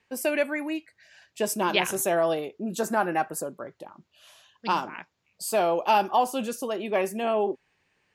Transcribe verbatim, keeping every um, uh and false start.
episode every week, just not yeah. necessarily, just not an episode breakdown. Exactly. Um, so um, also just to let you guys know,